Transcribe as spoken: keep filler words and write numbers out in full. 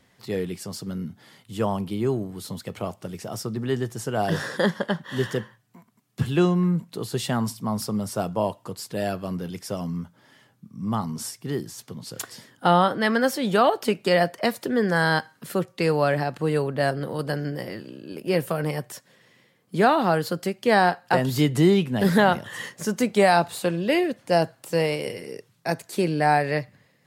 Jag är ju liksom som en Jan Guillou som ska prata liksom. Alltså det blir lite sådär lite plumpt och så känns man som en så här bakåtsträvande liksom mansgris på något sätt. Ja, nej men alltså jag tycker att efter mina fyrtio år här på jorden och den erfarenhet jag har, så tycker jag den abs- gedigna erfarenhet. Så tycker jag absolut att att killar